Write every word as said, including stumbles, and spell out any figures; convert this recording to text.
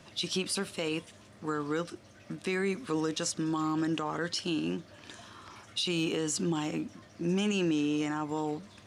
She keeps her faith. We're a real, very religious mom and daughter team. She is my mini-me, and I will